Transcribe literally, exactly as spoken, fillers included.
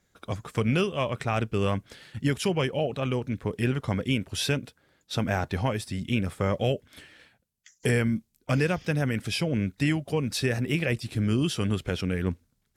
at få den ned og, og klare det bedre. I oktober i år, der lå den på elleve komma en procent, som er det højeste i enogfyrre år. Øhm, og netop den her med inflationen, det er jo grunden til, at han ikke rigtig kan møde sundhedspersonalet.